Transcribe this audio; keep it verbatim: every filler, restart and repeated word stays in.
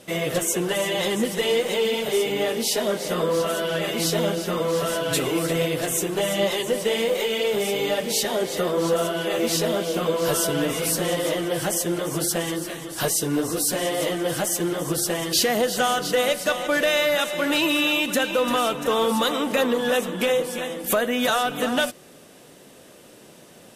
हसनैन दे अरशातों अरशातों जोड़े हसनैन दे अरशातों अरशातों हसन हुसैन हसन हुसैन हसन हुसैन हसन हुसैन शहजादे कपड़े अपनी जदों मां तो मंगन लगे फरियाद न